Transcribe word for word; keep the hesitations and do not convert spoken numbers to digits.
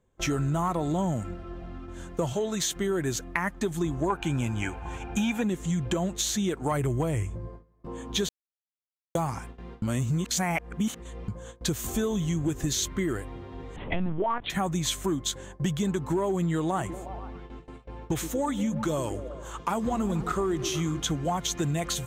You're not alone. The Holy Spirit is actively working in you, even if you don't see it right away. Just God to fill you with His Spirit, and watch how these fruits begin to grow in your life. Before you go, I want to encourage you to watch the next